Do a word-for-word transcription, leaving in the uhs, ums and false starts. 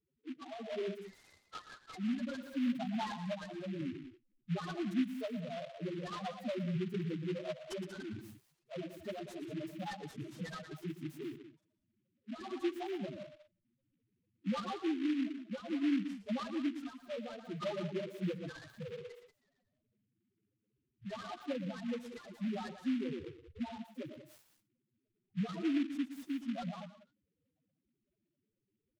It's always, I've never seen a have one name. Why would you say that when God has told you this is the year of increase and expansion and establishment in our C C C? Why would you say that? Why do you, why do you, why do you trust so much to go against what God says? God said by his stripes we are healed, past tense. Why do you keep speaking about